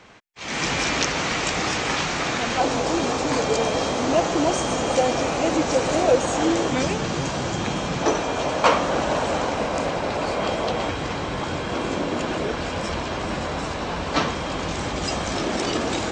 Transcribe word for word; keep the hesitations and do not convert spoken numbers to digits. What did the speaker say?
Comment c'est intégré du café aussi. Mais oui.